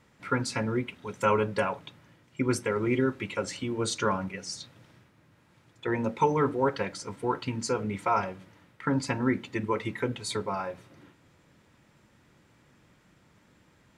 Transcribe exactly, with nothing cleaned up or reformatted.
Prince Henry without a doubt. He was their leader because he was strongest. During the polar vortex of fourteen seventy-five, Prince Henrique did what he could to survive.